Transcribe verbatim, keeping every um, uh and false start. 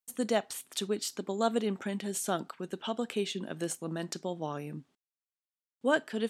the depths to which the beloved imprint has sunk with the publication of this lamentable volume. What could have